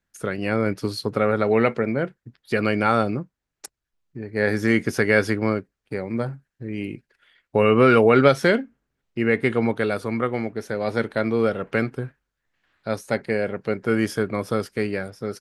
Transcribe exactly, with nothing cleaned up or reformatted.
extrañada, entonces otra vez la vuelve a prender, y pues ya no hay nada, ¿no? Y se queda así, que se queda así como, de, ¿qué onda? Y vuelve, lo vuelve a hacer y ve que como que la sombra como que se va acercando de repente, hasta que de repente dice, no, sabes qué, ya, sabes